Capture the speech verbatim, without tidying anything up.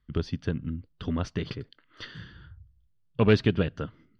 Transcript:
übersitzenden Thomas Dechel. Aber es geht weiter.